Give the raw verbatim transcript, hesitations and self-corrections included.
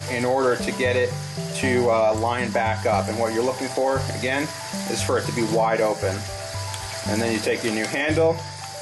in order to get it to uh, line back up. And what you're looking for, again, is for it to be wide open. And then you take your new handle,